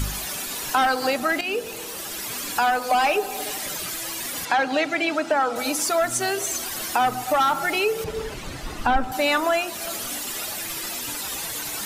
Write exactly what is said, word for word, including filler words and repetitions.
our liberty, our life, our liberty with our resources, our property, our family,